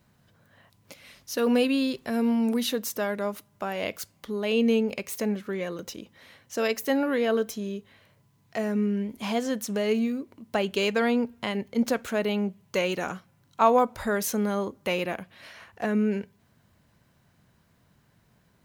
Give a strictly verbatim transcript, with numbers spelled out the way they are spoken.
So maybe um, we should start off by explaining extended reality. So extended reality um, has its value by gathering and interpreting data, our personal data. Um,